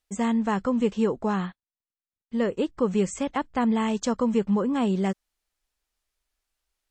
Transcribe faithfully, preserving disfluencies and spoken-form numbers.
gian và công việc hiệu quả. Lợi ích của việc set up timeline cho công việc mỗi ngày là